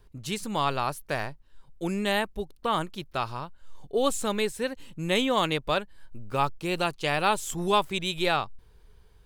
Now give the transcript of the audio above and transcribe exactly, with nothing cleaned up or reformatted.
जिस मालै आस्तै उ'न्नै भुगतान कीता हा, ओह् समें सिर नेईं औने पर गाह्कै दा चेह्‌रा सूहा फिरी गेआ।